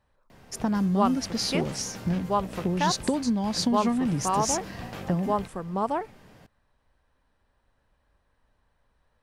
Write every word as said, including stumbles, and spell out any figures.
Está na mão das pessoas, né? Hoje todos nós somos jornalistas. Então,